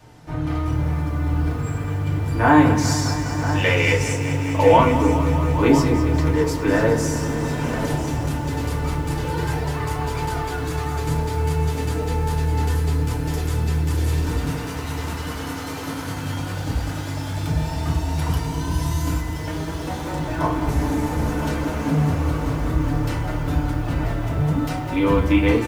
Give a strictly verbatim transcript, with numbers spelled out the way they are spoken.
Nice place. I want to visit to this place. You're the